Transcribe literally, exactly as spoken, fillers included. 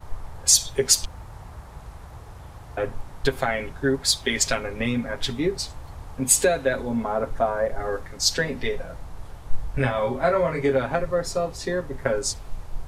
exp uh, define groups based on a name attribute. Instead, that will modify our constraint data. Now, I don't want to get ahead of ourselves here because